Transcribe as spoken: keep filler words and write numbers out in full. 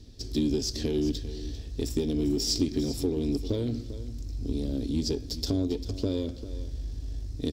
To do this code, if the enemy was sleeping or following the player, we uh, use it to target the player.